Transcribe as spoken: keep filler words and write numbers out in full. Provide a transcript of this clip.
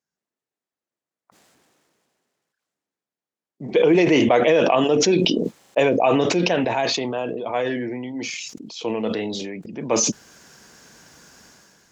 Öyle değil. Bak, evet, anlatırk evet, anlatırken de her şey meğer hayal ürünüymüş sonuna benziyor gibi basit